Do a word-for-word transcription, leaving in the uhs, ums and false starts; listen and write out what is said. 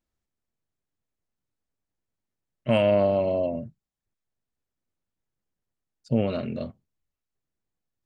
ああ、そうなんだ。